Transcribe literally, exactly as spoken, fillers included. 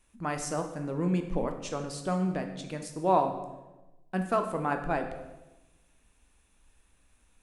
myself in the roomy porch on a stone bench against the wall, and felt for my pipe.